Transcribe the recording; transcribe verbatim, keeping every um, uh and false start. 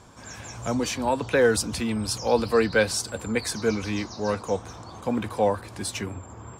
I'm wishing all the players and teams all the very best at the Mixability World Cup coming to Cork this June.